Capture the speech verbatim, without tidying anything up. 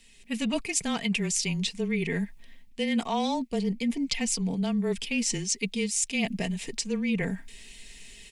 If the book is not interesting to the reader, then in all but an infinitesimal number of cases it gives scant benefit to the reader.